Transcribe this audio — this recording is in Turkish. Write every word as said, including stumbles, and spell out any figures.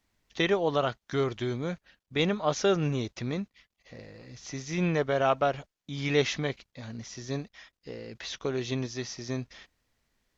müşteri olarak gördüğümü, benim asıl niyetimin eee, sizinle beraber iyileşmek, yani sizin eee, psikolojinizi, sizin